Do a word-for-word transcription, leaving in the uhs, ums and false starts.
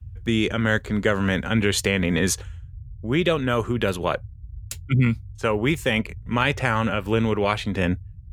the American government understanding is we don't know who does what. Mm-hmm. So we think my town of Linwood, Washington